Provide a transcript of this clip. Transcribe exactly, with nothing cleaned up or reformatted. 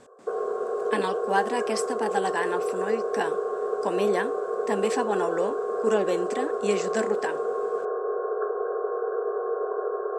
En el quadre aquesta va delegar en el fonoll que, com ella, també fa bona olor, cura el ventre i ajuda a rotar.